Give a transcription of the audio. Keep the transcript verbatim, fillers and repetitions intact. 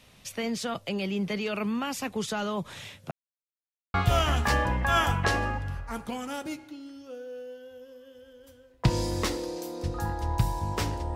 Ascenso en el interior más acusado. I'm gonna be good.